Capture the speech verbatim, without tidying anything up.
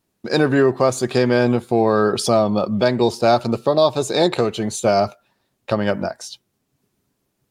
interview requests that came in for some Bengals staff in the front office and coaching staff coming up next.